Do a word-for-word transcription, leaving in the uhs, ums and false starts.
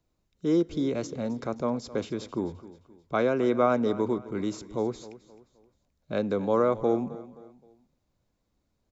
A P S N Katong Special School, Paya Lebar Neighbourhood Police Post, and The Moral Home